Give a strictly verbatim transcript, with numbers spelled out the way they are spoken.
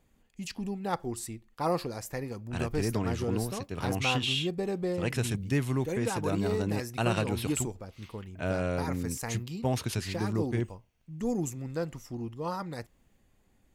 هیچ کدوم نپرسید. قرار شد از طریق بوداپست مجارستان از مقدونیه بره به C'est vrai que ça s'est développé ces dernières années à la radio surtout. Euh, tu penses que ça s'est développé. دو روز موندن تو فرودگاه هم نت